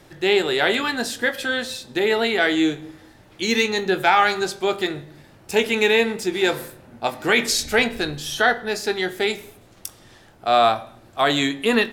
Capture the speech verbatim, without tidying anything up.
daily? Are you in the Scriptures daily? Are you eating and devouring this book and taking it in to be of, of great strength and sharpness in your faith? Uh, are you in it